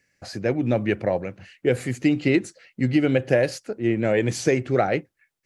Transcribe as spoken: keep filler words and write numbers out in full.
That would not be a problem. You have fifteen kids, you give them a test, you know, an essay to write.